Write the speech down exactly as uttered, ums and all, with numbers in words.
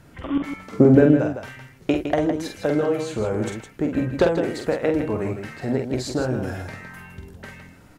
Remember, it ain't a nice road, but you don't expect anybody to nick your snowman.